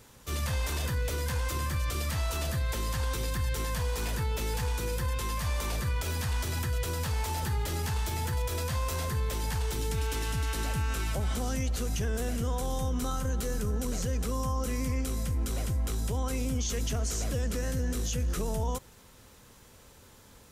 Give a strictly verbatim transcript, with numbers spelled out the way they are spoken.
آهای تو که نامرد روزگاری، با این شکست دل چه کار